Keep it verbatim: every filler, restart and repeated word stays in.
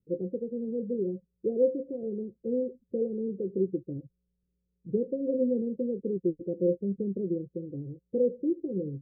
Lo que pasa es que se nos olvida y a veces caemos en solamente criticar. Yo tengo mis momentos de crítica, pero son siempre bien fundados. Precisamente